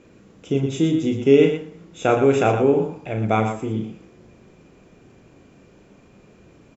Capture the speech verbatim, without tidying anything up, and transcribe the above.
Kimchi Jjigae Shabu Shabu and Barfi